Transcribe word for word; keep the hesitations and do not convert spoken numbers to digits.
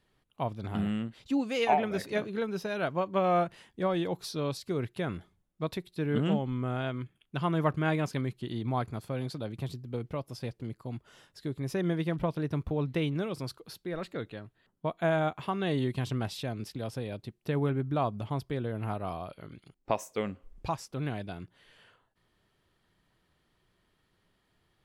av den här. Mm. Jo, jag glömde, ja, jag glömde säga det. Va, va, jag är ju också skurken. Vad tyckte du mm. om... Eh, han har ju varit med ganska mycket i marknadsföring och sådär. Vi kanske inte behöver prata så jättemycket om skurken i sig, men vi kan prata lite om Paul Dano då, som sk- spelar skurken. Va, eh, han är ju kanske mest känd, skulle jag säga. Typ There Will Be Blood. Han spelar ju den här... Um, pastorn. Pastorn, ja, i den.